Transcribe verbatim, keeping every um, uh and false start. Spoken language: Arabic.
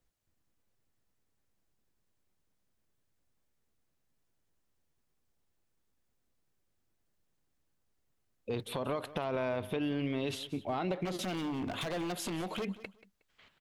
اتفرجت على فيلم اسمه، عندك مثلا حاجة لنفس المخرج؟